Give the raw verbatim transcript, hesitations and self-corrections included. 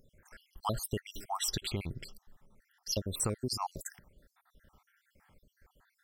Life thinking wants to change, so they're so resolved.